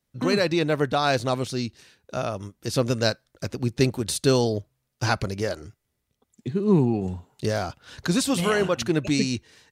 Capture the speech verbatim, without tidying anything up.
great mm. idea never dies, and obviously um, it's something that I th- we think would still happen again. Ooh. Yeah, because this was Man. very much going to be